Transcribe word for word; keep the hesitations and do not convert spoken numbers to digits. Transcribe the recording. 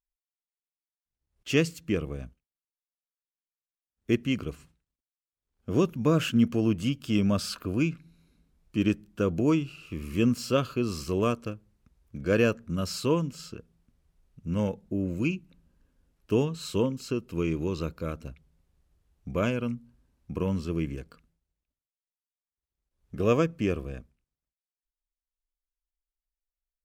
Часть первая. Эпиграф. Вот башни полудикие Москвы перед тобой в венцах из злата горят на солнце, но, увы, то солнце твоего заката. Байрон. Бронзовый век. Глава первая.